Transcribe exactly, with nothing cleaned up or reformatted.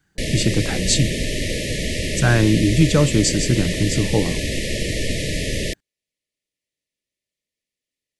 一些的弹性。在远距教学实施两天之后啊，